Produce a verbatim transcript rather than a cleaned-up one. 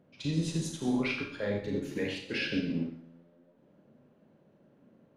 dieses historisch geprägte Geflecht beschrieben.